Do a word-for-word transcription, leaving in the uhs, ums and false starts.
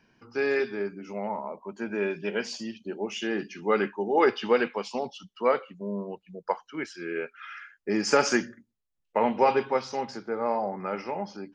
côté des, des gens, à côté des, des récifs, des rochers, et tu vois les coraux et tu vois les poissons en dessous de toi qui vont, qui vont partout. Et, c'est, et ça, c'est, par exemple, voir des poissons, et cetera, en nageant, c'est